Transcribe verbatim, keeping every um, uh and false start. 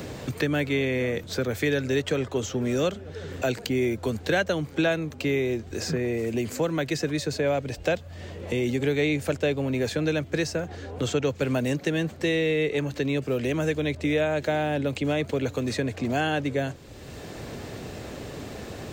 Un tema que se refiere al derecho al consumidor, al que contrata un plan que se le informa qué servicio se va a prestar. Eh, yo creo que hay falta de comunicación de la empresa. Nosotros permanentemente hemos tenido problemas de conectividad acá en Lonquimay por las condiciones climáticas.